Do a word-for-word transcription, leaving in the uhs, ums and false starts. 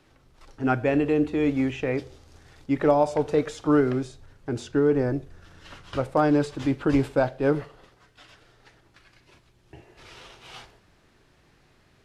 and I bend it into a U shape. You could also take screws and screw it in, but I find this to be pretty effective.